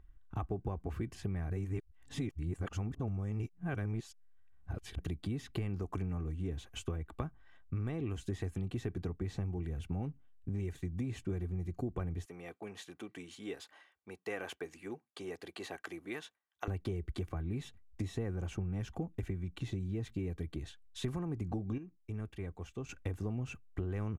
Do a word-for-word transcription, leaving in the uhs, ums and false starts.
από που αποφύτησε με αρέιδη σύρδι θα ξομιστομοένει αρέμις Ιατρικής και Ενδοκρινολογίας στο ΕΚΠΑ, μέλος της Εθνικής Επιτροπής Εμβολιασμών, διευθυντής του Ερευνητικού Πανεπιστημιακού Ινστιτούτου Υγείας Μητέρας Παιδιού και Ιατρικής Ακρίβειας, αλλά και επικεφαλής της έδρας UNESCO Εφηβικής Υγείας και Ιατρικής. Σύμφωνα με την Google, είναι ο τριακοστός έβδομος πλέον